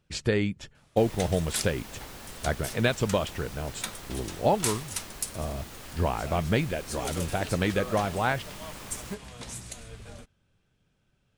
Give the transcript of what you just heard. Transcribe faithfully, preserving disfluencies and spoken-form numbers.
State, Oklahoma State. And that's a bus trip. Now, it's a little longer uh, drive. I've made that drive. In fact, I made that drive last